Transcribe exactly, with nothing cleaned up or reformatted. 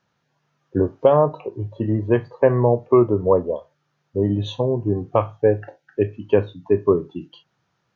Le peintre utilise extrêmement peu de moyens, mais ils sont d'une parfaite efficacité poétique.